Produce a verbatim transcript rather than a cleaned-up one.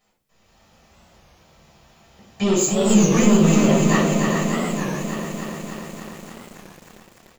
Песня из